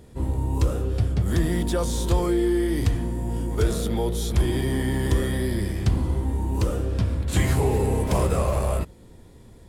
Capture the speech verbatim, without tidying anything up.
Víťaz stojí bezmocný, ticho padá.